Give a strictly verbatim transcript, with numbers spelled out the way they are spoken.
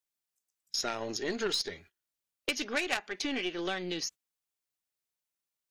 Sounds interesting. It's a great opportunity to learn new